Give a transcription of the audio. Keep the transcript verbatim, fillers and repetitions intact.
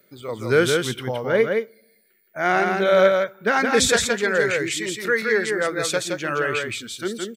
of this with Huawei. And uh, then the second generation, you see in three years we have the second generation system.